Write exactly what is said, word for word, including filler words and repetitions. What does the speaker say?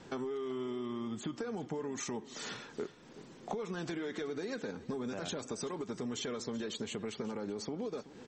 Цю тему порушу. Кожне інтерв'ю, яке ви даєте, ну ви не так часто це робите, тому ще раз вам вдячний, що прийшли на Радіо Свобода.